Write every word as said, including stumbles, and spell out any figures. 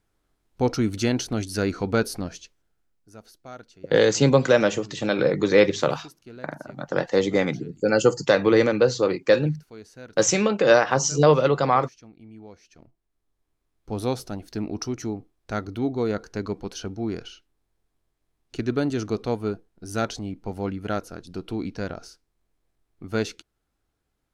Poczuj wdzięczność za ich obecność, za wsparcie. آه، سين بانك لا ما شفتش انا الجزئيه دي بصراحه. آه، ما تابعتهاش جامد، انا شفت بتاع بول هيمن بس وهو بيتكلم. بس سين بانك آه، حاسس ان هو بقاله كام عرض. Pozostań w tym uczuciu tak długo, jak tego potrzebujesz. Kiedy będziesz gotowy, zacznij powoli wracać do tu i teraz. Weź